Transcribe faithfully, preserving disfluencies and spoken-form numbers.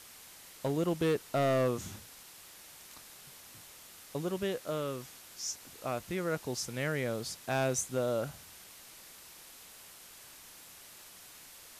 a little bit of a little bit of uh, theoretical scenarios as the